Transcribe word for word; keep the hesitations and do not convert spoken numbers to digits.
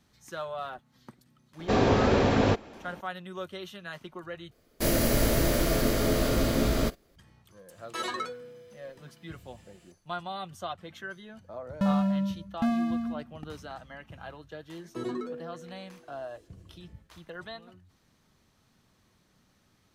So uh, we are trying to find a new location, and I think we're ready. Yeah, how's that look? Yeah, it looks beautiful. Thank you. My mom saw a picture of you, All right. uh, and she thought you looked like one of those uh, American Idol judges. What the hell's the name? Uh, Keith Keith Urban.